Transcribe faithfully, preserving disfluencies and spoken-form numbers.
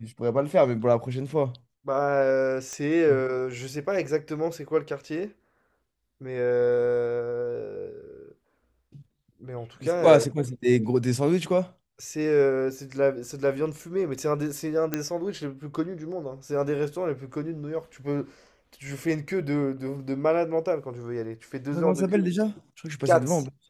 Je pourrais pas le faire, mais pour la prochaine fois. Bah, euh, c'est. euh, je sais pas exactement c'est quoi le quartier, mais. euh, Mais en tout C'est cas, quoi, euh, c'est quoi? C'est des gros des sandwichs, quoi? c'est euh, c'est de la, c'est de la viande fumée, mais c'est un des, c'est un des sandwichs les plus connus du monde, hein. C'est un des restaurants les plus connus de New York. Tu peux. Tu fais une queue de, de, de malade mental quand tu veux y aller. Tu fais deux heures Comment ça de s'appelle queue. déjà? Je crois que je suis passé devant. Katz.